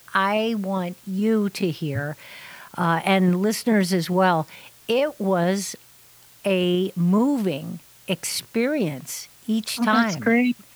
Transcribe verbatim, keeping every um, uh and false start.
I want you to hear, uh, and listeners as well, it was a moving experience each time. Oh, that's great.